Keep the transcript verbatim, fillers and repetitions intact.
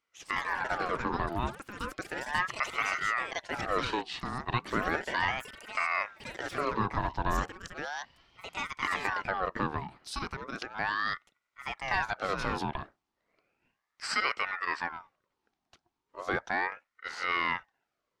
Cenzura.